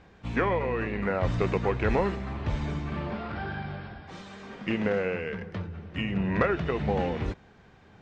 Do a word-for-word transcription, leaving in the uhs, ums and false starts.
Ποιο είναι αυτό το Pokémon? Είναι η Mercalmon.